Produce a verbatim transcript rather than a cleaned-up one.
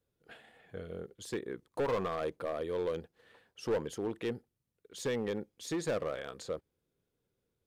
korona-aikaa, jolloin Suomi sulki Schengen sisärajansa